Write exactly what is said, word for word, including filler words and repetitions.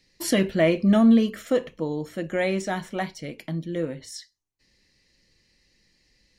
He also played non-league football for Grays Athletic and Lewes.